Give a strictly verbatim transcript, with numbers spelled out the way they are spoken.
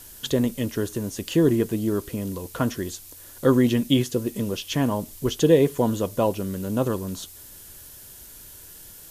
standing interest in the security of the European Low Countries, a region east of the English Channel, which today forms up Belgium and the Netherlands.